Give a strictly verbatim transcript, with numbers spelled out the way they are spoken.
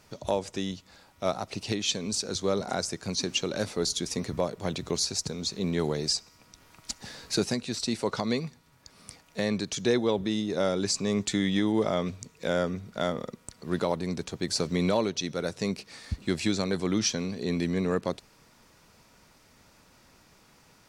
of the uh, applications as well as the conceptual efforts to think about biological systems in new ways. So thank you, Steve, for coming. And uh, today we'll be uh, listening to you um, um, uh, regarding the topics of immunology, but I think your views on evolution in the immune report